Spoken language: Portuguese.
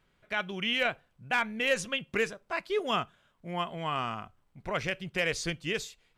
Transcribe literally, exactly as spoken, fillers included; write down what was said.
mercadoria da mesma empresa. Tá aqui uma, uma, uma, um projeto interessante esse,